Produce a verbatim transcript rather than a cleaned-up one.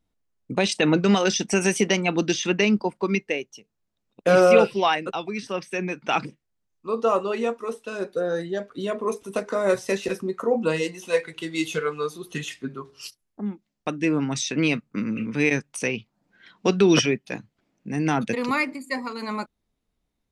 Бачите, ми думали, що це засідання буде швиденько в комітеті. І всі офлайн, а вийшло все не так. Ну да, но я просто это, я, я просто така вся сейчас мікробна, я не знаю, як я вечором на зустріч піду. Подивимося, ні, ви цей, одужуйте, не надо. Тримайтеся, Галина Миколаївна.